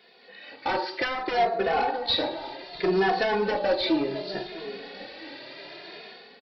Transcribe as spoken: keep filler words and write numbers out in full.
Ascate abbraccia, che una santa pazienza.